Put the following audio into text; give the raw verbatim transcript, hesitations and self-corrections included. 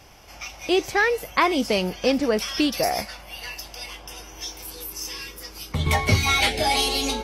It turns anything into a speaker.